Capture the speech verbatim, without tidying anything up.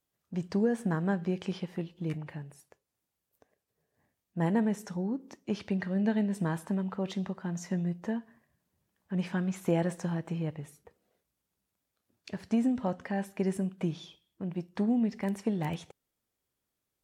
wie du als Mama wirklich erfüllt leben kannst. Mein Name ist Ruth, ich bin Gründerin des Mastermom-Coaching-Programms für Mütter und ich freue mich sehr, dass du heute hier bist. Auf diesem Podcast geht es um dich und wie du mit ganz viel Leichtigkeit